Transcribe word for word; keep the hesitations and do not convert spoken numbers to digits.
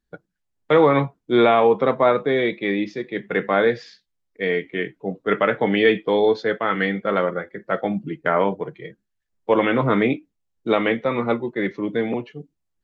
Pero bueno, la otra parte que dice que prepares, eh, que co- prepares comida y todo sepa a menta, la verdad es que está complicado porque, por lo menos a mí, la menta no es algo que disfrute mucho.